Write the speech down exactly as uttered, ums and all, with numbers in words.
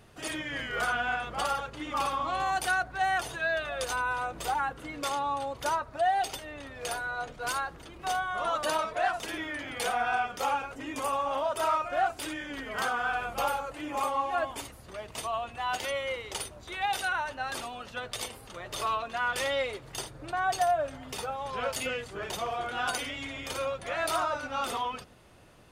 Tu un bâtiment, on t'a perdu un bâtiment, on t'a perdu un bâtiment, on t'a perdu un bâtiment, on t'a perdu un bâtiment. Je t'y souhaite bon arrêt, Giovanna, non, je t'y souhaite bon arrêt, malheureux. Je t'y souhaite bon arrêt, Giovanna, non.